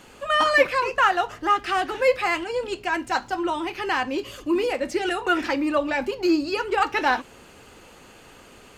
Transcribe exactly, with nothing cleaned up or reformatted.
มาเลยค่ะตายแล้วราคาก็ไม่แพงแล้วยังมีการจัดจำลองให้ขนาดนี้อุ้ยไม่อยากจะเชื่อเลยว่าเมืองไทยมีโรงแรมที่ดีเยี่ยมยอดขนาด